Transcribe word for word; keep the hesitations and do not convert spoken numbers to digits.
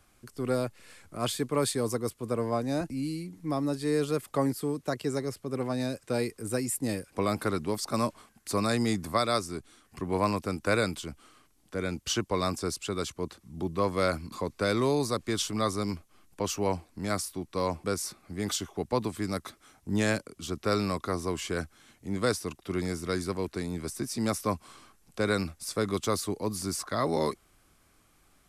które aż się prosi o zagospodarowanie i mam nadzieję, że w końcu takie zagospodarowanie tutaj zaistnieje. Polanka Redłowska, no co najmniej dwa razy próbowano ten teren, czy teren przy Polance sprzedać pod budowę hotelu. Za pierwszym razem poszło miastu to bez większych kłopotów, jednak nierzetelny okazał się inwestor, który nie zrealizował tej inwestycji. Miasto teren swego czasu odzyskało.